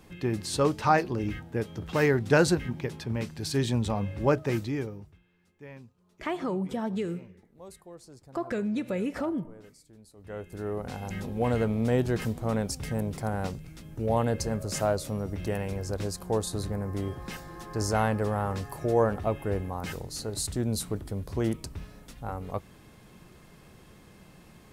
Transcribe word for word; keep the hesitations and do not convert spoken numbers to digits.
did so tightly that the player doesn't get to make decisions on what they do, then Thái hậu do dự. Có cần như vậy không? One of the major components Kin kind of wanted to emphasize from the beginning is that his course was going to be designed around core and upgrade modules, so students would complete um, a